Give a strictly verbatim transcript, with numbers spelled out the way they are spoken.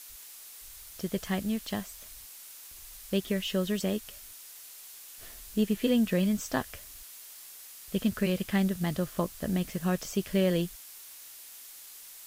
Did they tighten your chest? Make your shoulders ache? Leave you feeling drained and stuck? They can create a kind of mental fog that makes it hard to see clearly.